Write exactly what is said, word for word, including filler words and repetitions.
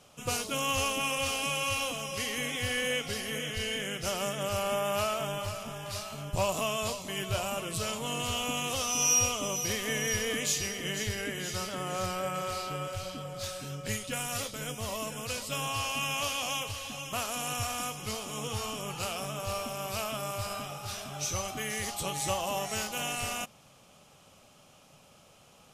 زامنه